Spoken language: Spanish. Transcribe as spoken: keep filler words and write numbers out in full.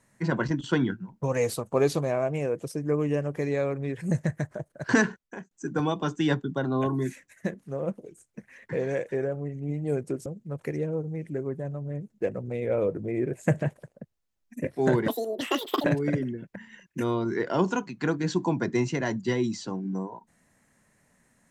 que se aparece en tus sueños, ¿no? Por eso, por eso me daba miedo. Entonces luego ya no quería dormir. Se toma pastillas pe, para no dormir. No, pues, era, era muy niño, entonces no, no quería dormir. Luego ya no me, ya no me iba a dormir. Pobre. Bueno. No, eh, otro que creo que su competencia era Jason, ¿no?